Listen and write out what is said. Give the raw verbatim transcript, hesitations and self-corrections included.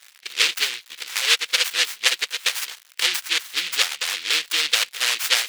LinkedIn, you can hire professionals like a professional. Post your free job on linkedin dot com slash